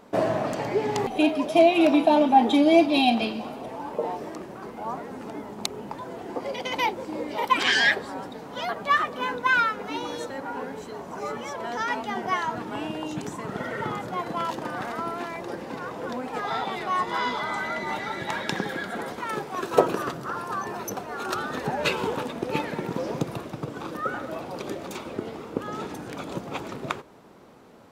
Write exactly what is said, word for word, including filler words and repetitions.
fifty-two, you'll be followed by Julia Gandy. You're talking about me. You're talking about me. You're talking about my arm. You're talking about my arm.